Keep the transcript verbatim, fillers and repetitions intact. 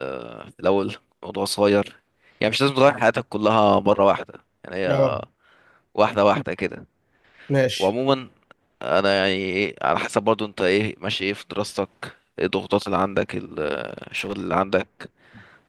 آه، في الاول موضوع صغير، يعني مش لازم تغير حياتك كلها مره واحده، يعني هي اه. واحده واحده كده. ماشي. وعموما انا يعني ايه، على حسب برضو انت ايه ماشي ايه في دراستك، ايه الضغوطات اللي عندك، ال- الشغل اللي عندك،